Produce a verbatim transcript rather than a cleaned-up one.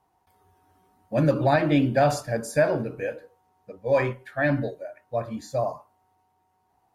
When the blinding dust had settled a bit, the boy trembled at what he saw.